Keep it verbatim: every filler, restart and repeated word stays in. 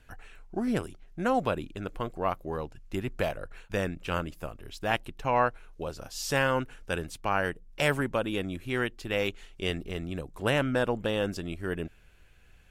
Really, nobody in the punk rock world did it better than Johnny Thunders. That guitar was a sound that inspired everybody, and you hear it today in, in you know, glam metal bands, and you hear it in